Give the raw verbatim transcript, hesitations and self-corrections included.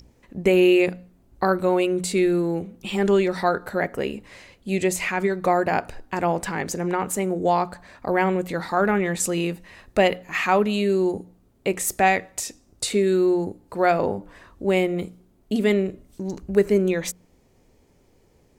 They are going to handle your heart correctly. You just have your guard up at all times. And I'm not saying walk around with your heart on your sleeve, but how do you expect to grow when even within your